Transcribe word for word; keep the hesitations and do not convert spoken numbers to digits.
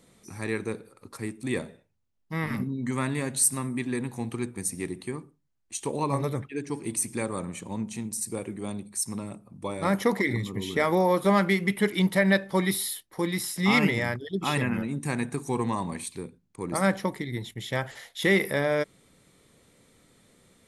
her yerde kayıtlı ya. Hmm, Bunun güvenliği açısından birilerinin kontrol etmesi gerekiyor. İşte o alanda anladım. Türkiye'de çok eksikler varmış. Onun için siber güvenlik kısmına Ha, bayağı çok sorunlar ilginçmiş. oluyor. Ya bu o zaman bir, bir tür internet polis polisliği mi Aynen. yani öyle bir şey Aynen öyle. mi? İnternette koruma amaçlı Ha, polislik. çok ilginçmiş ya. Şey